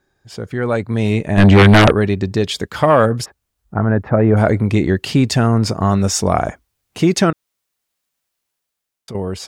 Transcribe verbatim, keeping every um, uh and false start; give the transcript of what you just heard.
So if you're like me and you're not ready to ditch the carbs, I'm going to tell you how you can get your ketones on the sly. Ketone source